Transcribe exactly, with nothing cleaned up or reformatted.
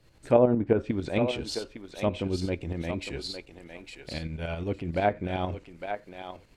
coloring because he was anxious. He was Something anxious. was making him Something anxious. Was making him anxious. And uh, looking back now, looking back now,